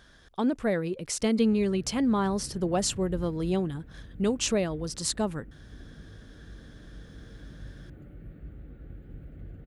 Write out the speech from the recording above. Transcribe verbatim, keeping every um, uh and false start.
On the prairie, extending nearly ten miles to the westward of Leona, no trail was discovered.